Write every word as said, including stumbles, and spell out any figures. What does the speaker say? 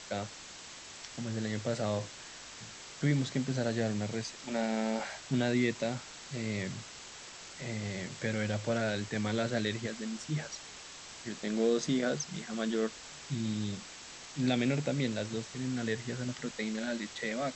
como es del año pasado, tuvimos que empezar a llevar una, una, una dieta, eh, eh, pero era para el tema de las alergias de mis hijas. Yo tengo dos hijas, mi hija mayor y la menor también, las dos tienen alergias a la proteína de la leche de vaca.